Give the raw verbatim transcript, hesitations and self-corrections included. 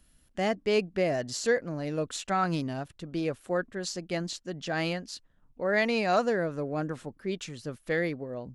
That big bed certainly looked strong enough to be a fortress against the giants or any other of the wonderful creatures of Fairy World.